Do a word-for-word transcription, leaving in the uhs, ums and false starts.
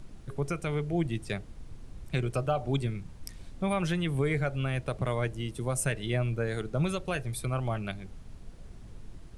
Вот это вы будете. Я говорю, тогда будем. Ну, вам же невыгодно это проводить, у вас аренда. Я говорю, да мы заплатим, все нормально.